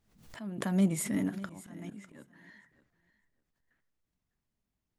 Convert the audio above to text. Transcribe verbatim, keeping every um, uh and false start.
多分ダメですよね。なんかわかんないですけど。